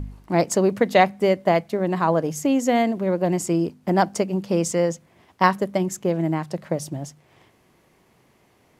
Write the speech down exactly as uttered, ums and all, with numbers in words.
right? So we projected that during the holiday season, we were going to see an uptick in cases after Thanksgiving and after Christmas.